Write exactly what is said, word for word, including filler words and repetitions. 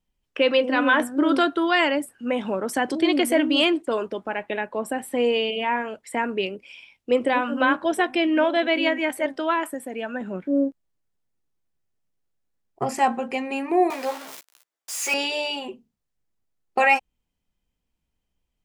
Que mientras más Mm, bruto tú eres, mejor. O sea, tú tienes que ser mm, bien tonto para que las cosas sean, sean bien. Mientras más cosas que no deberías de hacer tú haces, sería mejor. mm. O sea, porque en mi mundo, sí, por ejemplo,